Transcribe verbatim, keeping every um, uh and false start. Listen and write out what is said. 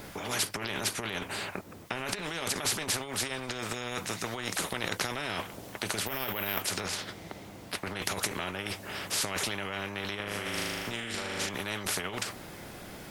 Well, that's brilliant, that's brilliant. And I didn't realise it must have been towards the end of the, the, the week when it had come out, because when I went out to the, with me pocket money, cycling around nearly every newsagent in Enfield,